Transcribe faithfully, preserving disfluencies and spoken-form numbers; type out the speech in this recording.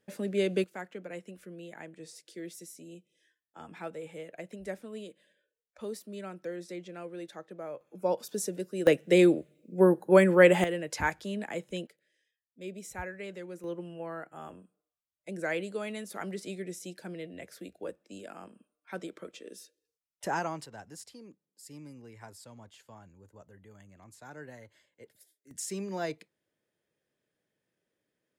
definitely be a big factor, but I think for me, I'm just curious to see um, how they hit. I think definitely post-meet on Thursday, Janelle really talked about Vault specifically, like they were going right ahead and attacking. I think maybe Saturday there was a little more um, anxiety going in, so I'm just eager to see coming in next week what the um, how the approach is. To add on to that, this team seemingly has so much fun with what they're doing, and on Saturday, it it seemed like